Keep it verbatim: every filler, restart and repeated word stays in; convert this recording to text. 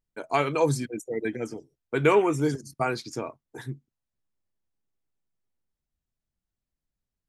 I, and obviously, there's Faraday Cazorla, but no one was listening to Spanish guitar.